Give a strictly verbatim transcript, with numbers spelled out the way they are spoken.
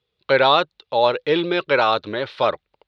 قراءت اور علم قراءت میں فرق